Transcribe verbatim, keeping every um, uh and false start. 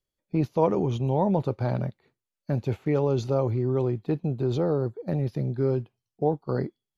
He thought it was normal to panic and to feel as though he really didn't deserve anything good or great.